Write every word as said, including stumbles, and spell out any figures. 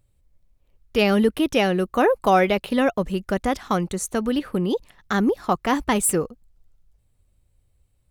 তেওঁলোকে তেওঁলোকৰ কৰ দাখিলৰ অভিজ্ঞতাত সন্তুষ্ট বুলি শুনি আমি সকাহ পাইছোঁ।